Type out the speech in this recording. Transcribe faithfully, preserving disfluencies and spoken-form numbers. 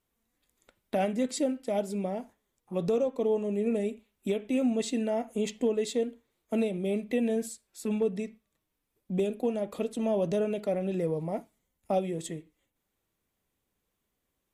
Transaction ચાર્જમાં વધારો કરવાનો નિર્ણય એટીએમ મશીનના ઇન્સ્ટોલેશન અને મેન્ટેનન્સ સંબંધિત બેંકોના ખર્ચમાં વધારાને કારણે લેવામાં આવ્યો છે।